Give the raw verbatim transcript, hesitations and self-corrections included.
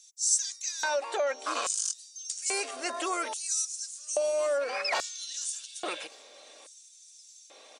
Suck out, turkey! Pick the turkey off the floor! Turkey.